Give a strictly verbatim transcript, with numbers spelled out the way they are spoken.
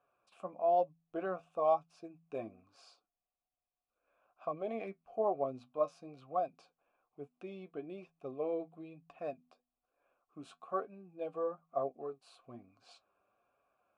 from all bitter thoughts and things. How many a poor one's blessings went with thee beneath the low green tent, whose curtain never outward swings.